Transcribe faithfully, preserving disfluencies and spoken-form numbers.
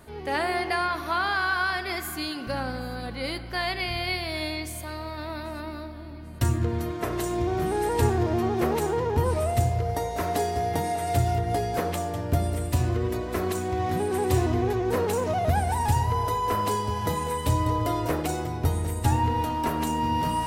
तेरा हार सिंगार करे सा